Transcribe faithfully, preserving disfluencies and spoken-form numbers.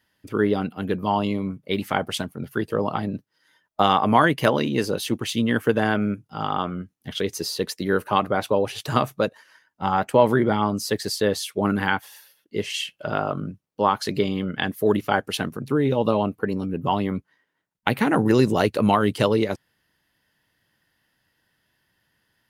three on, on good volume, eighty-five percent from the free throw line. Uh, Amari Kelly is a super senior for them. Um, actually, it's his sixth year of college basketball, which is tough, but uh, twelve rebounds, six assists, one and a half ish um, blocks a game, and forty-five percent from three, although on pretty limited volume. I kind of really like Amari Kelly as